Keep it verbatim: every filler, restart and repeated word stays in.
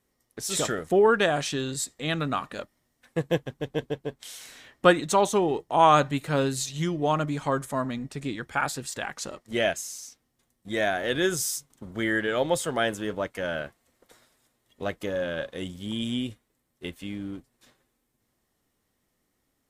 This is true. Four dashes and a knockup. But it's also odd because you want to be hard farming to get your passive stacks up. Yes. Yeah, it is weird. It almost reminds me of like a like a a Yi. If you